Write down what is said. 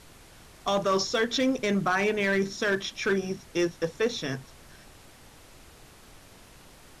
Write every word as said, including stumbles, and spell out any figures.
Although searching in binary search trees is efficient,